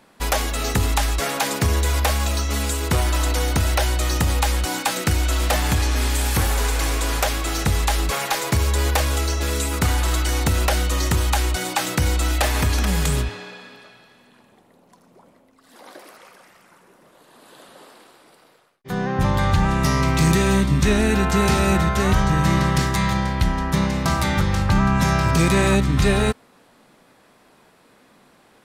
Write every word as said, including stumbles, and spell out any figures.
Did it, did